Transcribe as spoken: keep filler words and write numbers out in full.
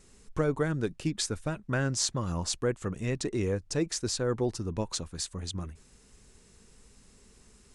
Program that keeps the fat man's smile spread from ear to ear takes the Cerebral to the box office for his money.